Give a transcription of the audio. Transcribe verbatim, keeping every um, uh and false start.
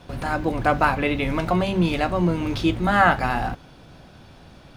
ตาบ่งตาบาปเลยเดี๋ยวนี้มันก็ไม่มีแล้วป่ะมึงมึงคิดมากอ่ะ